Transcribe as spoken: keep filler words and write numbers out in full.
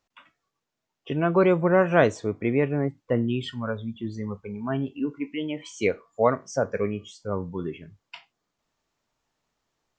Черногория выражает свою приверженность дальнейшему развитию взаимопонимания и укреплению всех форм сотрудничества в будущем.